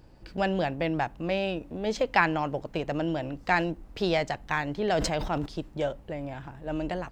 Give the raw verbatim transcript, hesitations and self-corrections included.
มันเหมือนเป็นแบบไม่ไม่ใช่การนอนปกติแต่มันเหมือนการเพลียจากการที่เราใช้ความคิดเยอะอะไรเงี้ยค่ะแล้วมันก็หลับ